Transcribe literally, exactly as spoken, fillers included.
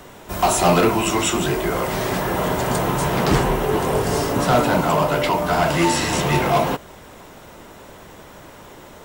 Aslanları huzursuz ediyor. Zaten havada çok daha leziz bir av.